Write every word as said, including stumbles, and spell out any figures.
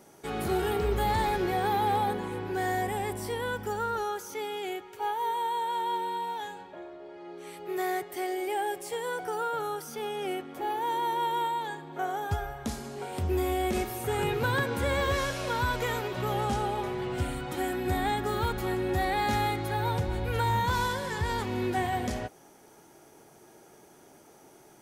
부른다면 말해주고 싶어. 나 들려주고 싶어. 내 입술 먼저 머금고 변하고 변하던 마음들.